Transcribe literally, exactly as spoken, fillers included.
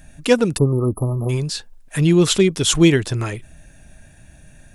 Give them to me, Lieutenant Haynes, and you will sleep the sweeter tonight.